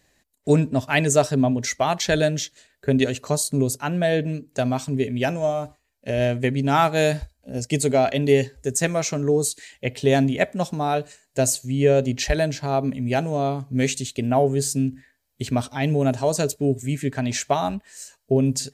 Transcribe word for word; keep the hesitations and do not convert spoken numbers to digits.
Und noch eine Sache, Mammut-Spar-Challenge, könnt ihr euch kostenlos anmelden. Da machen wir im Januar äh, Webinare. Es geht sogar Ende Dezember schon los, erklären die App nochmal, dass wir die Challenge haben. Im Januar möchte ich genau wissen, ich mache einen Monat Haushaltsbuch, wie viel kann ich sparen? Und